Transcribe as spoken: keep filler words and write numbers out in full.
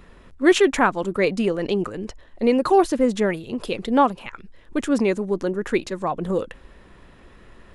Richard travelled a great deal in England, and in the course of his journeying came to Nottingham, which was near the woodland retreat of Robin Hood.